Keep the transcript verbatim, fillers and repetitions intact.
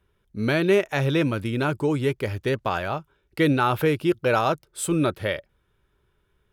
میں نے اہلِ مدینہ کو یہ کہتے پایا کہ نافع کی قراءت سنت ہے۔